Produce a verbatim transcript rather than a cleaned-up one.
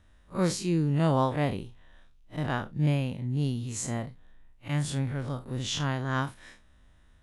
"Of course you know already about May and me," he said, answering her look with a shy laugh.